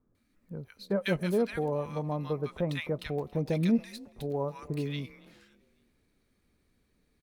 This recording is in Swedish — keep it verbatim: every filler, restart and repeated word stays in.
Just. Jag, jag funderar på vad man behöver tänka på, tänka nytt på kring